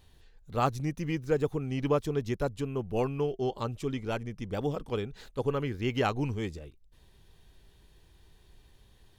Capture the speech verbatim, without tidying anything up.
রাজনীতিবিদরা যখন নির্বাচনে জেতার জন্য বর্ণ ও আঞ্চলিক রাজনীতি ব্যবহার করেন তখন আমি রেগে আগুন হয়ে যাই।